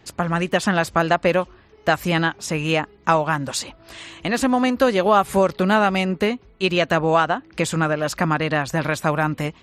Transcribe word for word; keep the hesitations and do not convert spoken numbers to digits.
palmaditas en la espalda, pero Taciana seguía ahogándose. En ese momento llegó afortunadamente Iria Taboada, que es una de las camareras del restaurante,